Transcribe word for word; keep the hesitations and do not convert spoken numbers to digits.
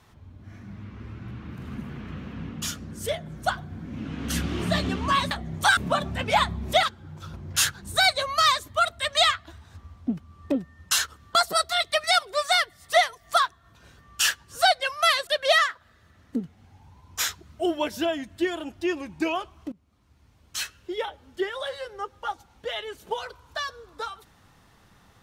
Занимаюсь спортом я! Занимаюсь спортом я! Посмотрите мне в глаза! Занимаюсь я! Уважаю Тарантино, да? Я делаю напад перед спортом, да?